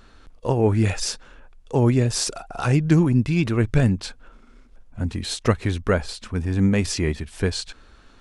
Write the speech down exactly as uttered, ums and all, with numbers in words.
Oh, yes, oh, yes, I do indeed repent." And he struck his breast with his emaciated fist.